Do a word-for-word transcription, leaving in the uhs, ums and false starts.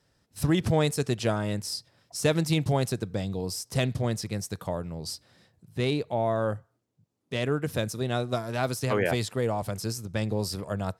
Three points at the Giants, seventeen points at the Bengals, ten points against the Cardinals. They are better defensively. Now, they obviously haven't oh, yeah. faced great offenses. The Bengals are not